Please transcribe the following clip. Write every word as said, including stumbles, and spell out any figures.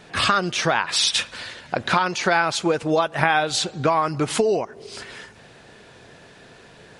contrast, a contrast with what has gone before.